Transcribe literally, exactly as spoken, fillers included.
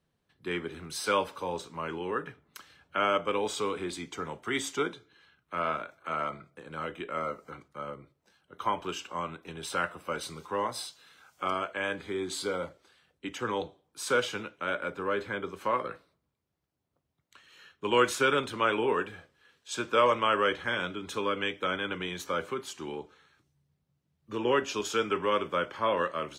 David himself calls my Lord, uh, but also his eternal priesthood, uh, um, and, uh, um, accomplished on in his sacrifice on the cross, uh, and his uh, eternal session uh, at the right hand of the Father. The Lord said unto my Lord, sit thou on my right hand until I make thine enemies thy footstool. The Lord shall send the rod of thy power out of